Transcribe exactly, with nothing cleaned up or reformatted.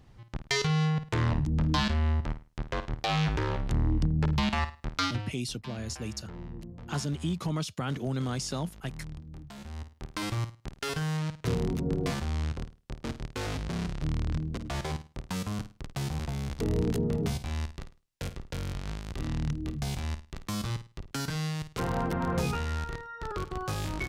and pay suppliers later. As an e-commerce brand owner myself, I